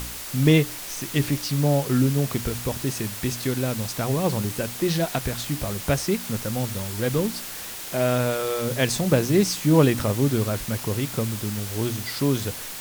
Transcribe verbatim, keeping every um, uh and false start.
mais c'est effectivement le nom que peuvent porter ces bestioles-là dans Star Wars. On les a déjà aperçues par le passé, notamment dans Rebels. Euh, elles sont basées sur les travaux de Ralph McQuarrie, comme de nombreuses choses